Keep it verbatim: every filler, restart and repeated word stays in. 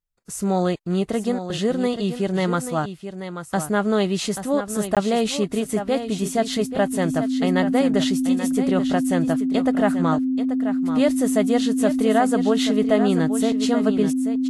Смолы, нитроген, Смолы, жирные нитроген, и эфирные масла. эфирные масла. Основное вещество, Основное составляющее тридцать пять — пятьдесят шесть процентов, а иногда и до шестидесяти трёх процентов, это крахмал. В перце содержится в три раза больше витамина С, чем в апельсине.